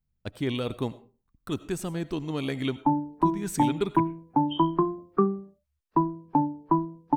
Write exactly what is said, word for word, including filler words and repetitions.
ബാക്കി എല്ലാവർക്കും കൃത്യസമയത്തൊന്നുമല്ലെങ്കിലും പുതിയ സിലിണ്ടർ കിട്ടും.